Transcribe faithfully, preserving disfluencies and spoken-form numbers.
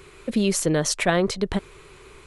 of Usinus trying to depend